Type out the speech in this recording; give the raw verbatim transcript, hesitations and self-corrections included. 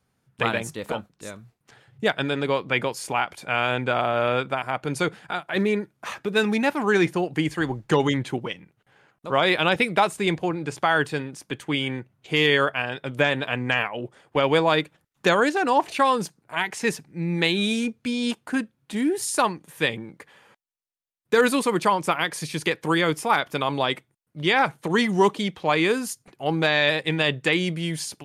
Planet's different. Got, yeah. Yeah, and then they got they got slapped, and uh, that happened. So, uh, I mean, but then we never really thought V three were going to win, nope. right? And I think that's the important disparity between here and then and now, where we're like, there is an off chance Axis maybe could do something. There is also a chance that Axis just get three oh slapped, and I'm like, yeah, three rookie players on their in their debut split.